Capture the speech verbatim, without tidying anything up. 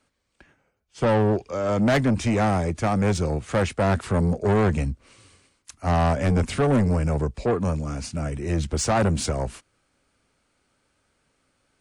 So uh, Magnum T I, Tom Izzo, fresh back from Oregon, uh, and the thrilling win over Portland last night, is beside himself.